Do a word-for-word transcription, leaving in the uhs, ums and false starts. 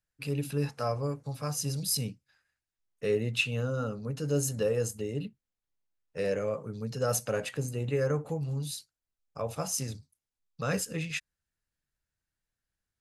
que ele flertava com fascismo, sim. Ele tinha muitas das ideias dele, era, e muitas das práticas dele eram comuns ao fascismo. Mas a gente